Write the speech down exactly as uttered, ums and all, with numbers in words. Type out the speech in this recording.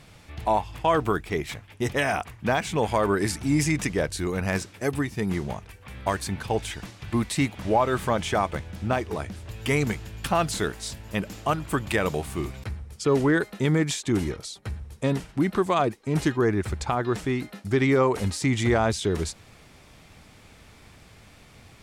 A harborcation. Yeah, National Harbor is easy to get to and has everything you want. Arts and culture, boutique waterfront shopping, nightlife, gaming, concerts, and unforgettable food. So we're Image Studios, and we provide integrated photography, video, and C G I service